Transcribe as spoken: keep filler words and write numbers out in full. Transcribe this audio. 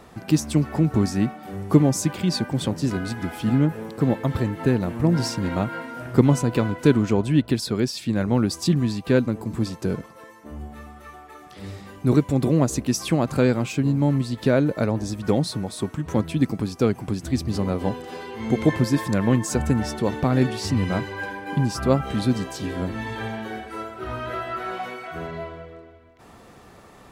Question composée. Comment s'écrit, se conscientise la musique de film ? Comment imprègne-t-elle un plan de cinéma ? Comment s'incarne-t-elle aujourd'hui et quel serait finalement le style musical d'un compositeur ? Nous répondrons à ces questions à travers un cheminement musical allant des évidences aux morceaux plus pointus des compositeurs et compositrices mis en avant, pour proposer finalement une certaine histoire parallèle du cinéma, une histoire plus auditive.